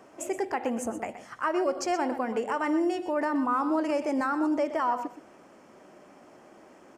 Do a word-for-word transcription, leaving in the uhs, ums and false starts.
basic cuttings ఉంటాయి, అవి వచ్చేవనుకోండి అవన్నీ కూడా మామూలుగా అయితే నా ముందైతే ఆఫ్